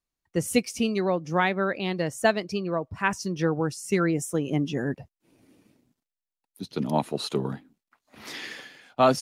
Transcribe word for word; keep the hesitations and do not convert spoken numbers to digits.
The sixteen-year-old driver and a seventeen-year-old passenger were seriously injured. Just an awful story. Uh,